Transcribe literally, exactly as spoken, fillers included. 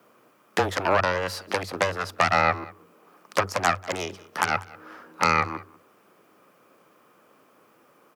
doing some orders, doing some business, but um, don't send out any kind of um,